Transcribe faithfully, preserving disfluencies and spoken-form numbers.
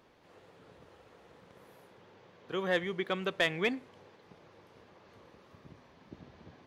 Dhruv, have you become the penguin?